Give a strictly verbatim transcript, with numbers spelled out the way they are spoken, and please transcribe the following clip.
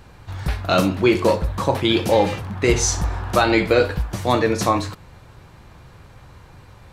Um, we've got a copy of this brand new book, Finding the Time to